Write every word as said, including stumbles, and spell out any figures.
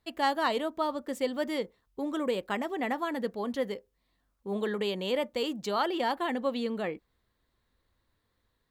வேலைக்காக ஐரோப்பாவுக்கு செல்வது உங்களுடைய கனவு நனவானது போன்றது. உங்களுடைய நேரத்தை ஜாலியாக அனுபவியுங்கள்.